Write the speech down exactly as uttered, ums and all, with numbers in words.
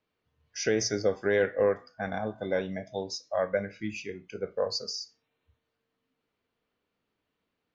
Traces of rare earth and alkali metals are beneficial to the process.